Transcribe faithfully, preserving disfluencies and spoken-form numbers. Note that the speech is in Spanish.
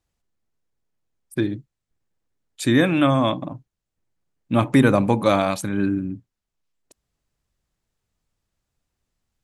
Sí. Si bien no, no aspiro tampoco a ser el